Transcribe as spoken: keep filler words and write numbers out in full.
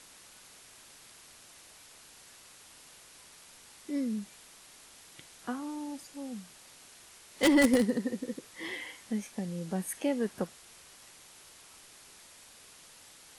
うん。ああ、そう。確かにバスケ部と